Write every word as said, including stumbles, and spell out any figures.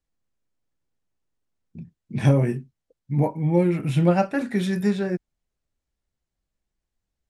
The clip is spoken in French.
Ah oui. Moi, moi, je, je me rappelle que j'ai déjà